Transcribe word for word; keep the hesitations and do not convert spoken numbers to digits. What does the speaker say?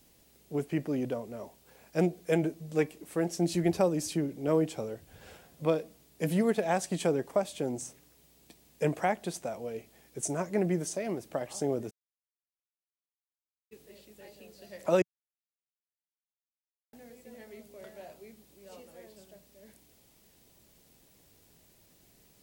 with people you don't know. And, and like, for instance, you can tell these two know each other. But if you were to ask each other questions and practice that way, it's not going to be the same as practicing with a She's our teacher. I like I've never seen her before, but we we all know each other.